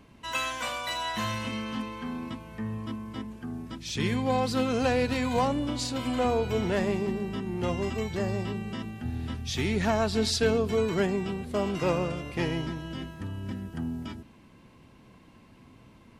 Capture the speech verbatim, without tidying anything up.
She was a lady once of noble name, noble dame. She has a silver ring from the king.